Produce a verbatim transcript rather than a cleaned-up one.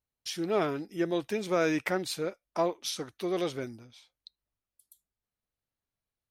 evolucionant i amb el temps va dedicant-se al sector de les vendes.